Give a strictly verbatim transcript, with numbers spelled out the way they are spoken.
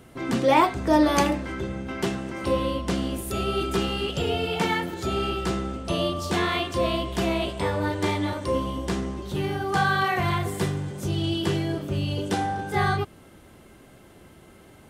black color. A B C D E F G H I J K L M N O P Q R S T U V W.